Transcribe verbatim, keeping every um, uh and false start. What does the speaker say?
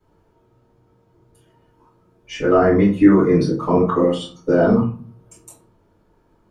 Shall I meet you in the concourse, then?